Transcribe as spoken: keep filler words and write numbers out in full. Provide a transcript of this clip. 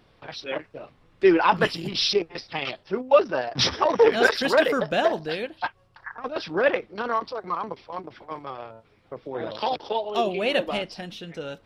There. Dude, I bet you he shit his pants. Who was that? Oh, dude, that was Christopher Riddick. Bell, dude. Oh, that's Riddick. No, no, I'm talking about. I'm, a, I'm, a, I'm uh, before you. Oh, wait to pay attention to